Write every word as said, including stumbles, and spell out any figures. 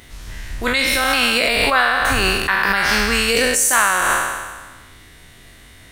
Wnaethon ni ei gweld hi ac mae hi wir yn sâl.